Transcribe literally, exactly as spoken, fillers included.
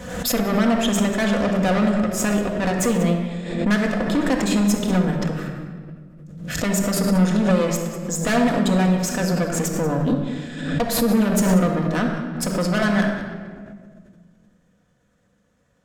obserwowane przez lekarzy oddalonych od sali operacyjnej nawet o kilka tysięcy kilometrów. W ten sposób możliwe jest zdalne udzielanie wskazówek zespołowi obsługującemu robota, co pozwala na